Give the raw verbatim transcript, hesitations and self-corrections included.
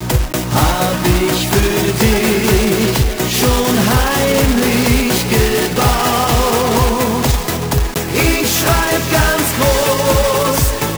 Hab ich für dich schon heimlich gebaut. Ich schreib ganz groß